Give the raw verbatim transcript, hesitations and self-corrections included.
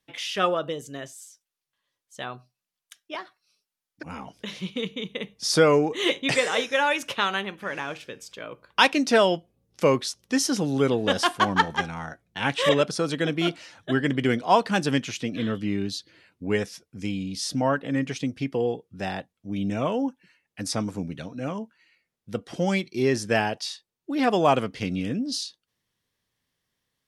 Showa business. So, yeah. Wow. So you could you could always count on him for an Auschwitz joke. I can tell folks this is a little less formal than our actual episodes are going to be. We're going to be doing all kinds of interesting interviews with the smart and interesting people that we know and some of whom we don't know. The point is that we have a lot of opinions.